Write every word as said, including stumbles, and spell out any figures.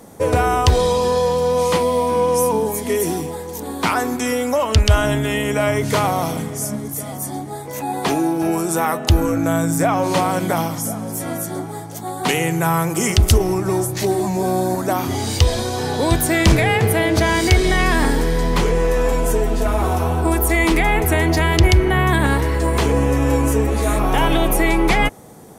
Standing online like us. Uzakuna ziyawanda. Mina ngithula ukupumula. Uthi ngenze njani na? Uthi ngenze njani na?